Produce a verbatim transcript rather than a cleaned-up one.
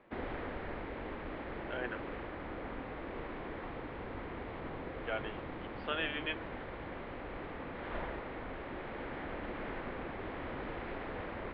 Aynen. Yani insan elinin